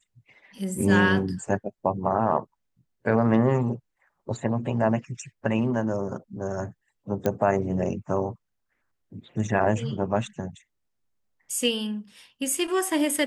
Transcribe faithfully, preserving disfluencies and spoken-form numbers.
E, Exato. de certa forma, pelo menos você não tem nada que te prenda no, na, no teu país, né? Então, isso já ajuda bastante. Sim. E se você